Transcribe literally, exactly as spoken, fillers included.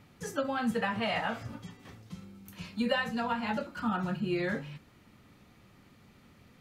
This is the ones that I have. You guys know I have the pecan one here.